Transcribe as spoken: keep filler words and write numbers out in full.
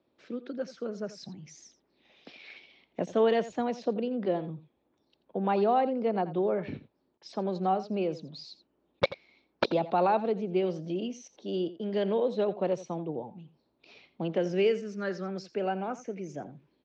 fruto das suas ações. Essa oração é sobre engano. O maior enganador somos nós mesmos. E a palavra de Deus diz que enganoso é o coração do homem. Muitas vezes nós vamos pela nossa visão.